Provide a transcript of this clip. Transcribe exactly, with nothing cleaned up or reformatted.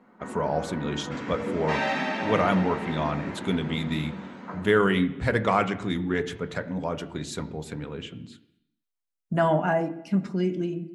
for all simulations, but for what I'm working on, it's going to be the very pedagogically rich but technologically simple simulations. No, I completely